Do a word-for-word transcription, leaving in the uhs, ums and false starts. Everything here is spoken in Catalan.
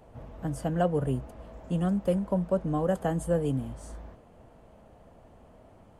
Em sembla avorrit i no entenc com pot moure tants de diners.